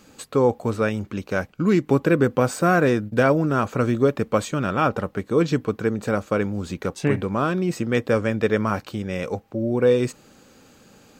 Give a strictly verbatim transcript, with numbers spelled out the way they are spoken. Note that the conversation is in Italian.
Questo cosa implica? Lui potrebbe passare da una, fra virgolette, passione all'altra, perché oggi potrebbe iniziare a fare musica, sì. Poi domani si mette a vendere macchine, oppure